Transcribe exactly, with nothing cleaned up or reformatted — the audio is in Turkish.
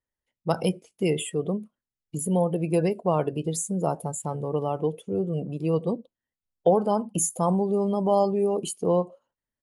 Ben Etlik'te yaşıyordum. Bizim orada bir göbek vardı, bilirsin zaten sen de oralarda oturuyordun, biliyordun. Oradan İstanbul yoluna bağlıyor, işte o